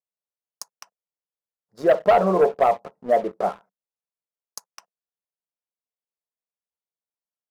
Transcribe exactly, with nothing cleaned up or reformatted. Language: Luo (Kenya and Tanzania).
Dia par no pap nya de pa.